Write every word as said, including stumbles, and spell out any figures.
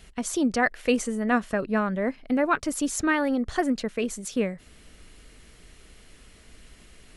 I've seen dark faces enough out yonder, and I want to see smiling and pleasanter faces here.